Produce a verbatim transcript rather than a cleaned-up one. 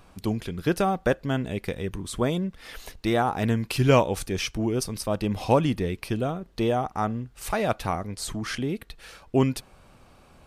dunklen Ritter, Batman aka Bruce Wayne, der einem Killer auf der Spur ist, und zwar dem Holiday Killer, der an Feiertagen zuschlägt und